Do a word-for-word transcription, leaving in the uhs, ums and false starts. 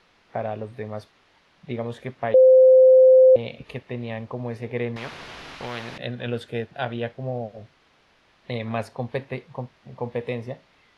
para los demás, digamos que países eh, que tenían como ese gremio, o en, en, en los que había como eh, más compete, com, competencia,